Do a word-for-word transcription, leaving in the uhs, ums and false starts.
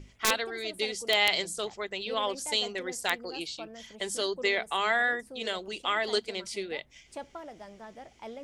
how to reduce that and so forth. And you all have seen the recycle issue. And so there are, you know, we are looking into it.